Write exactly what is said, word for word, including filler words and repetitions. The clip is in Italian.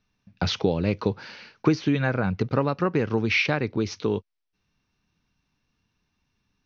a scuola. Ecco, questo io narrante prova proprio a rovesciare questo